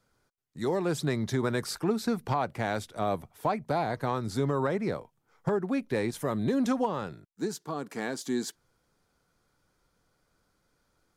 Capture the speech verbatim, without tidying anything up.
You're listening to an exclusive podcast of Fight Back on Zoomer Radio. Heard weekdays from noon to one. This podcast is